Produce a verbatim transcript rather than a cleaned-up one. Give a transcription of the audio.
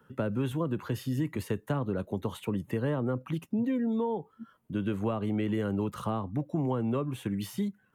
Pas besoin de préciser que cet art de la contorsion littéraire n'implique nullement de devoir y mêler un autre art beaucoup moins noble, celui-ci,